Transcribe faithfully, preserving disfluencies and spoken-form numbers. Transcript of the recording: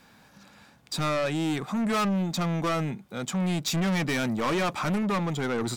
자, 이 황교안 장관 총리 지명에 대한 여야 반응도 한번 저희가 여기서